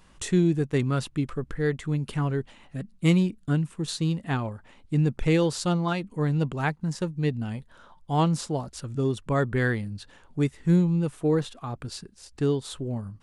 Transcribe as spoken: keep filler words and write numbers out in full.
Two, that they must be prepared to encounter at any unforeseen hour, in the pale sunlight or in the blackness of midnight, onslaughts of those barbarians with whom the forest opposite still swarm.